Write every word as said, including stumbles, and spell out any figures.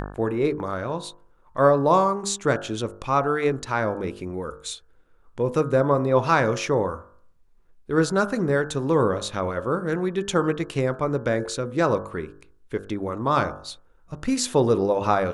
forty-eight miles, are long stretches of pottery and tile-making works, both of them on the Ohio shore. There is nothing there to lure us, however, and we determined to camp on the banks of Yellow Creek, fifty-one miles, a peaceful little Ohio